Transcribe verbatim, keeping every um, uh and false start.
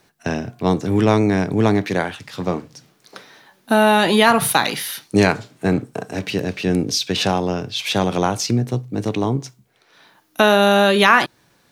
Uh, want hoe lang, uh, hoe lang heb je daar eigenlijk gewoond? Uh, een jaar of vijf. Ja, en uh, heb je, heb je een speciale, speciale relatie met dat, met dat land? Uh, ja,